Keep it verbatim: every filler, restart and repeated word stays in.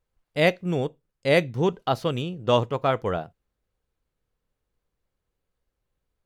এক নোট এক ভোট আঁচনি দহ টকাৰ পৰা